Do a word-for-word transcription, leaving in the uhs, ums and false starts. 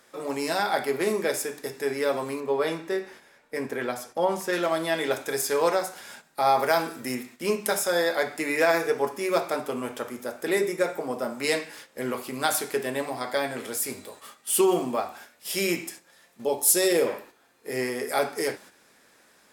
comunidad a que venga ese, este día domingo veinte, entre las once de la mañana y las trece horas. Habrán distintas eh, actividades deportivas, tanto en nuestra pista atlética como también en los gimnasios que tenemos acá en el recinto. Zumba, hit, boxeo, eh, eh,